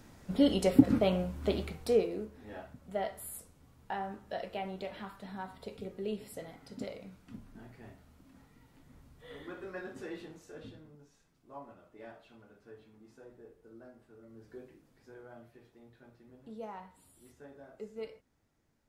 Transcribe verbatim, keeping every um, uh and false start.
completely different thing that you could do. Yeah. That's um, that again, you don't have to have particular beliefs in it to do. Okay. And with the meditation sessions long enough, the actual meditation, would you say that the length of them is good? Because they're around fifteen, twenty minutes? Yes. You say that? Is it